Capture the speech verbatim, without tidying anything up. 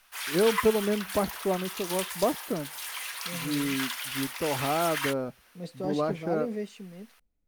Eu, pelo menos, particularmente, eu gosto bastante uhum. de, de torrada, Mas tu bolacha... acha que vale o investimento?